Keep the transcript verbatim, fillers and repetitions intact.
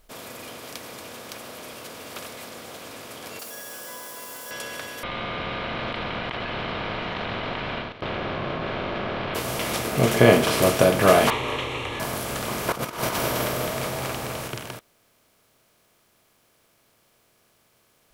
Okay, just let that dry.